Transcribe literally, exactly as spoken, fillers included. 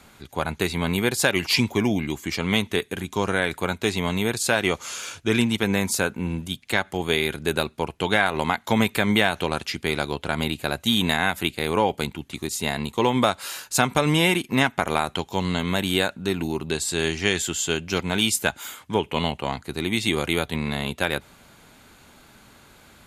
il quarantesimo anniversario, il cinque luglio ufficialmente ricorrerà il quarantesimo anniversario dell'indipendenza di Capo Verde dal Portogallo. Ma come è cambiato l'arcipelago tra America Latina, Africa e Europa in tutti questi anni? Colomba Sanpalmieri ne ha parlato con Maria de Lourdes Jesus, giornalista, volto noto anche televisivo, arrivato in Italia